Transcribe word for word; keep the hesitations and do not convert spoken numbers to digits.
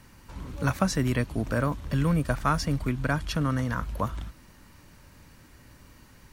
La fase di recupero è l'unica fase in cui il braccio non è in acqua.